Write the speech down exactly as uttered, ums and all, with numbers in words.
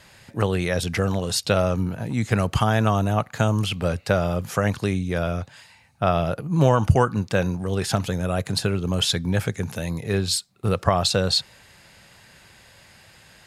Really, as a journalist, um, you can opine on outcomes, but uh, frankly, uh, uh, more important than really something that I consider the most significant thing is the process.